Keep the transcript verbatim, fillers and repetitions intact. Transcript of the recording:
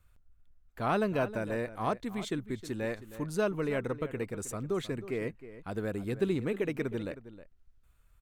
காலங்காத்தால artificial பிட்ச்ல futsal விளையாடுறப்ப கிடைக்கிற சந்தோஷம் இருக்கே, அது வேற எதுலயுமே கிடைக்கறதில்ல.